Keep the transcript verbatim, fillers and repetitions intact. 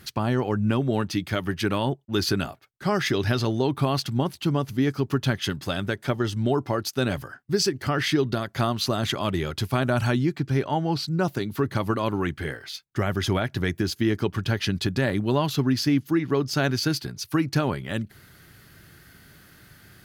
Expire or no warranty coverage at all? Listen up. CarShield has a low-cost month-to-month vehicle protection plan that covers more parts than ever. Visit carshield.com slash audio to find out how you could pay almost nothing for covered auto repairs. Drivers who activate this vehicle protection today will also receive free roadside assistance, free towing, and